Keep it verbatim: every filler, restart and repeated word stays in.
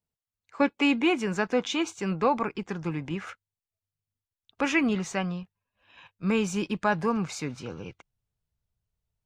Хоть ты и беден, зато честен, добр и трудолюбив. Поженились они. Мэйзи и по дому все делает.